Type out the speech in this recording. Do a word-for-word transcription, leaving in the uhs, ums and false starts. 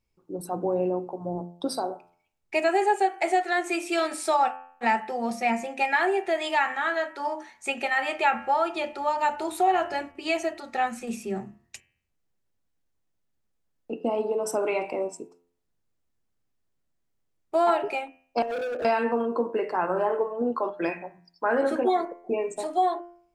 los abuelos, como tú sabes. Que entonces esa, esa transición sola, tú, o sea, sin que nadie te diga nada, tú, sin que nadie te apoye, tú hagas tú sola, tú empieces tu transición. Y que ahí yo no sabría qué decir. Porque Es, es algo muy complicado, es algo muy complejo. Más de lo que la gente supongo, piensa. supongo